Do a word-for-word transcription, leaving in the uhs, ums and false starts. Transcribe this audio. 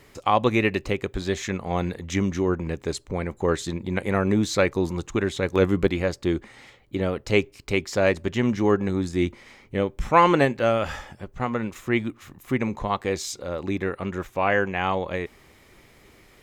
obligated to take a position on Jim Jordan at this point. Of course, in you know in our news cycles and the Twitter cycle, everybody has to, you know, take take sides. But Jim Jordan, who's the you know prominent uh, prominent free, Freedom Caucus uh, leader, under fire now. Uh,